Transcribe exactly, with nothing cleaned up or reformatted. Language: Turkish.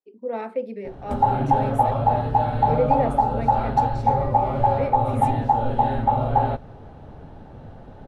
Hurafe gibi algılıyor çoğu insan da öyle değil aslında. Bunlar gerçek şeyler yani ve fizik